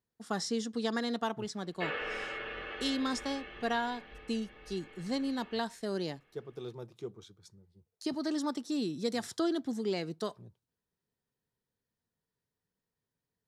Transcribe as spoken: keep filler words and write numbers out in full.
αποφασίζουν, που για μένα είναι πάρα πολύ σημαντικό. Είμαστε πρακτικοί. Δεν είναι απλά θεωρία. Και αποτελεσματική, όπως είπες στην αρχή. Και αποτελεσματική. Γιατί αυτό είναι που δουλεύει. Το...